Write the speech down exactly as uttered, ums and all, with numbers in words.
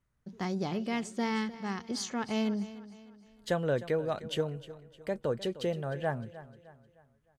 tại dải Gaza và Israel. Trong lời kêu gọi chung, các tổ chức trên nói rằng